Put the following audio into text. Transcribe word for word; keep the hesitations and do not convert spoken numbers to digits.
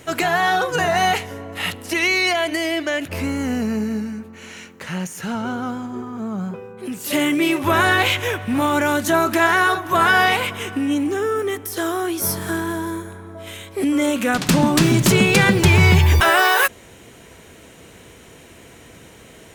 너가 왜 하지 않을 만큼 가서 Tell me why 멀어져가 why 네 눈에 더 이상 내가 보이지 않니